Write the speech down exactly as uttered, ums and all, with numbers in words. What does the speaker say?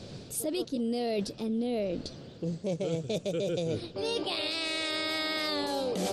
Sabi ki nerd and nerd. Ligaw!